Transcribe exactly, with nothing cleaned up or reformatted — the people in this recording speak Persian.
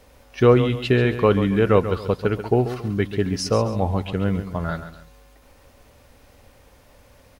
جایی که گالیله را به خاطر کفر به کلیسا محاکمه می‌کنند